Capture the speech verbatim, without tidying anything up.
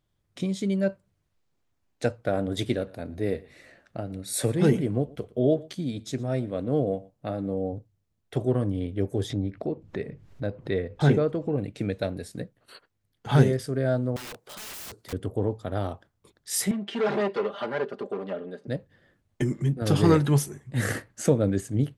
禁止になっちゃったあの時期だったんで、あの、それはい。よりもっと大きい一枚岩の、あの、ところに旅行しに行こうってなって、違はい。うところに決めたんですね。で、はい。それあの、っていうところからせんキロメートル離れたところにあるんですね。え、めっちゃ離れなので、てますね。そうなんです。3